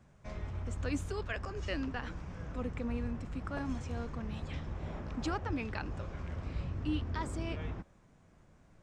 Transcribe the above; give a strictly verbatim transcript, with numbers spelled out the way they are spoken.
Estoy súper contenta porque me identifico demasiado con ella. Yo también canto. Y hace